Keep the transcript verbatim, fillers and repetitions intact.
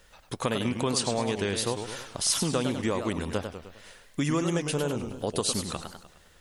북한의 인권 상황에 대해서 상당히 우려하고 있는데 의원님의 견해는 어떻습니까?